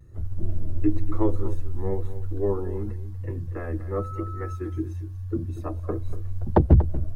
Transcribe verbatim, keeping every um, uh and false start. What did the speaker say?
It causes most warning and diagnostic messages to be suppressed.